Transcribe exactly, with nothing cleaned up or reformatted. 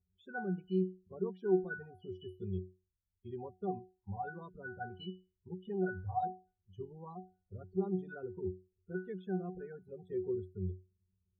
లక్షల మందికి పరోక్ష ఉపాధిని సృష్టిస్తుంది. ఇది మొత్తం మాల్వా ప్రాంతానికి, ముఖ్యంగా ధార్, ఝబువా, రత్లాం జిల్లాలకు ప్రత్యక్షంగా ప్రయోజనం చేకూరుస్తుంది.